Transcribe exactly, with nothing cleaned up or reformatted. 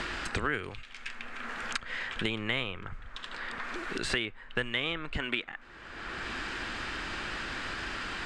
through the name. See, the name can be